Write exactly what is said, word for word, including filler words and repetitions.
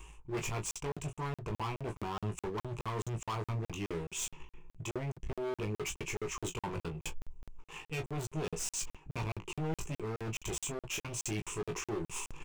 which had stultified the mind of man for one thousand five hundred years, during the period in which the Church was dominant. It was this that had killed the urge to search and seek for the truth,